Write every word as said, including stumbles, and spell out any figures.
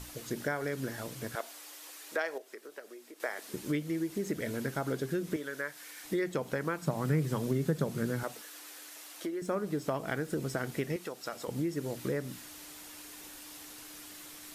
หกสิบเก้าเล่มแล้วนะครับได้หกสิบตั้งแต่วีคที่แปดวีคนี้วีคที่สิบเอ็ดแล้วนะครับเราจะครึ่งปีแล้วนะนี่จะจบไตรมาสสองในอีกสองวีคก็จบแล้วนะครับคีย์ที่ สองจุดสอง อ่านหนังสือภาษาอังกฤษให้จบสะสมยี่สิบหกเล่ม